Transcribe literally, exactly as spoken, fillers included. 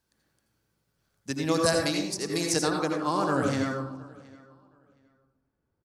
Then you know what that means? It means that I'm going to honor him